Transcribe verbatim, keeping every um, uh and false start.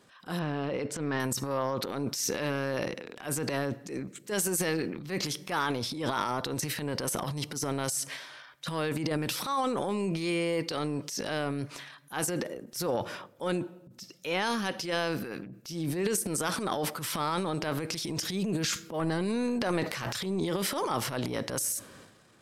Uh, It's a Man's World und äh, also der, das ist ja wirklich gar nicht ihre Art und sie findet das auch nicht besonders toll, wie der mit Frauen umgeht und ähm, also so und er hat ja die wildesten Sachen aufgefahren und da wirklich Intrigen gesponnen, damit Katrin ihre Firma verliert. Das